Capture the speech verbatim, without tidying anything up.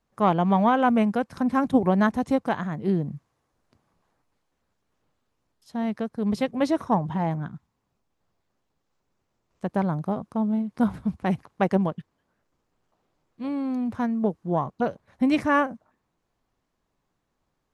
ก่อนเรามองว่าราเมงก็ค่อนข้างถูกแล้วนะถ้าเทียบกับอาหารอื่นใช่ก็คือไม่ใช่ไม่ใช่ของแพงอ่ะแต่ตอนหลังก็ก็ไม่ก็ไปไปกันหมดอืมพันบวกบวกก็ทีนี้ค่า